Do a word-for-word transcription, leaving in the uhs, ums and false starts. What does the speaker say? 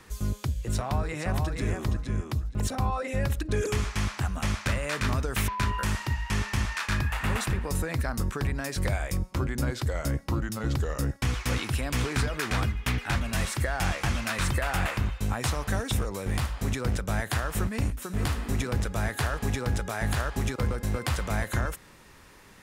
It's all you have to do. It's all you have to do. I'm a bad motherfucker. Most people think I'm a pretty nice guy. Pretty nice guy. Pretty nice guy. But you can't please everyone. I'm a nice guy. I'm a nice guy. I sell cars for a living. Would you like to buy a car from me? For me? Would you like to buy a car? Would you like to buy a car? Would you like, like, like to buy a car?